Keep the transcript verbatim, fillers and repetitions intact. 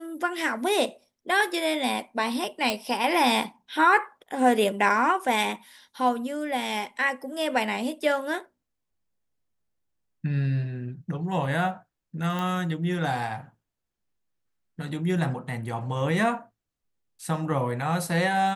văn học ấy. Đó cho nên là bài hát này khá là hot thời điểm đó, và hầu như là ai cũng nghe bài này hết trơn á. Ừm, đúng rồi á, nó giống như là nó giống như là một làn gió mới á, xong rồi nó sẽ